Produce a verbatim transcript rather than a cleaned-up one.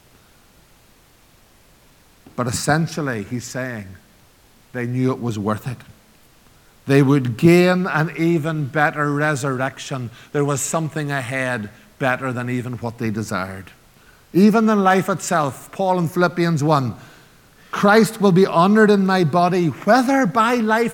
But essentially, he's saying they knew it was worth it. They would gain an even better resurrection. There was something ahead better than even what they desired. Even than life itself, Paul in Philippians one, Christ will be honored in my body, whether by life